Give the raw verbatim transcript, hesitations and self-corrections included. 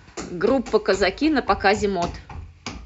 Группа «Казаки» на показе мод.